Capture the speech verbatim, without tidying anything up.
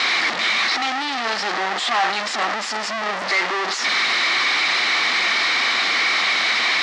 Many years ago, traveling services moved their goods